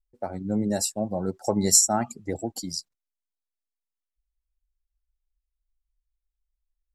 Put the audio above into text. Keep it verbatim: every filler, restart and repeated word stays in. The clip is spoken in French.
par une nomination dans le premier cinq des Rookies.